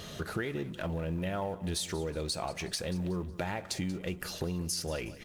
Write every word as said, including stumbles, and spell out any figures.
created. I'm going to now destroy those objects, and we're back to a clean slate.